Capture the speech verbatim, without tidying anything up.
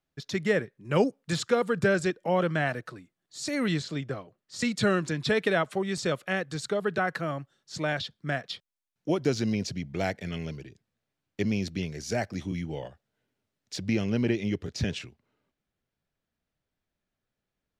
to get it. Nope. Discover does it automatically. Seriously, though. See terms and check it out for yourself at discover.com slash match. What does it mean to be black and unlimited? It means being exactly who you are. To be unlimited in your potential.